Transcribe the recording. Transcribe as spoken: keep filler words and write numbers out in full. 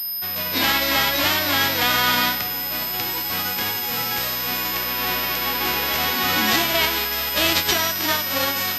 Gyere és csak napozd,